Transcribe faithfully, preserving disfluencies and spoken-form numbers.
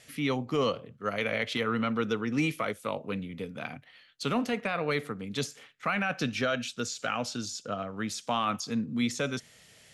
feel good, right? I actually, I remember the relief I felt when you did that. So don't take that away from me. Just try not to judge the spouse's uh, response. And we said this